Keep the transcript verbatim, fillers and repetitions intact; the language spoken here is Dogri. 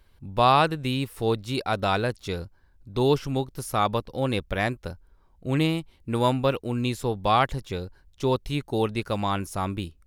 बाद दी फौजी अदालत च दोशमुक्त साबत होने परैंत्त, उ'नें नवंबर उन्नी सौ बाह्ट च चौथी कोर दी कमान सांभी।